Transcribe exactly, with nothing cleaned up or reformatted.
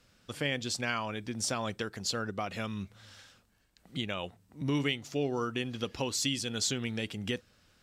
the fan just now, and it didn't sound like they're concerned about him, you know, moving forward into the postseason, assuming they can get